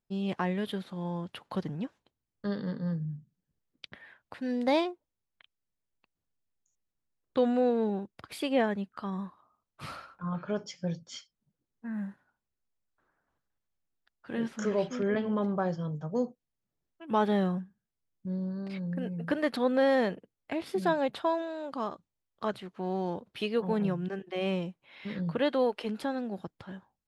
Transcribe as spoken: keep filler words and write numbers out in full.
알려줘서 좋거든요. 응, 응, 응. 근데 너무 빡시게 하니까. 아, 그렇지, 그렇지. 응. 그래서 그거 블랙 힘든 거지. 맘바에서 한다고? 맞아요. 근, 음, 근데 저는 음, 헬스장을 처음 가가지고 어, 비교군이 어, 없는데 음, 음. 그래도 괜찮은 것 같아요.